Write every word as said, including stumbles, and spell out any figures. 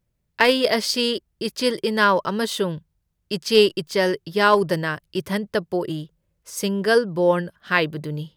ꯑꯩ ꯑꯁꯤ ꯏꯆꯤꯜ ꯏꯅꯥꯎ ꯑꯃꯁꯨꯡ ꯏꯆꯦ ꯏꯆꯜ ꯌꯥꯎꯗꯅ ꯏꯊꯟꯇ ꯄꯣꯛꯏ, ꯁꯤꯡꯒꯜ ꯕꯣꯔꯟ ꯍꯥꯏꯕꯗꯨꯅꯤ꯫